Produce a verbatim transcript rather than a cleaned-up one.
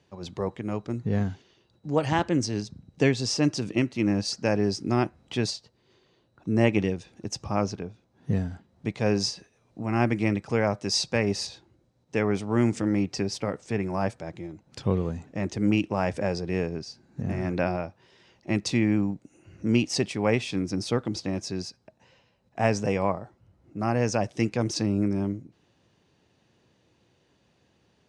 I was broken open. Yeah. What happens is there's a sense of emptiness that is not just negative, it's positive. Yeah. Because when I began to clear out this space, there was room for me to start fitting life back in. Totally. And to meet life as it is. Yeah. And uh, and to meet situations and circumstances as they are, not as I think I'm seeing them.